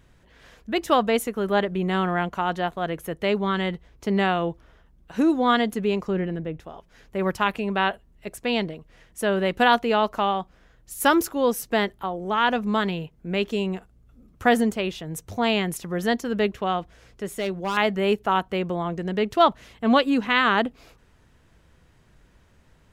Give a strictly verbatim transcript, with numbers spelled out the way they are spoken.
The Big twelve basically let it be known around college athletics that they wanted to know who wanted to be included in the Big twelve. They were talking about expanding. So they put out the all-call. Some schools spent a lot of money making presentations, plans to present to the Big twelve to say why they thought they belonged in the Big twelve. And what you had